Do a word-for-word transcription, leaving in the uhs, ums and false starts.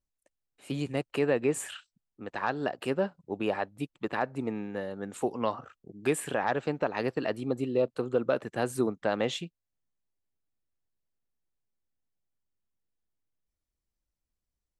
في هناك كده جسر متعلق كده وبيعديك، بتعدي من من فوق نهر، والجسر عارف انت الحاجات القديمة دي اللي هي بتفضل بقى تتهز وانت ماشي.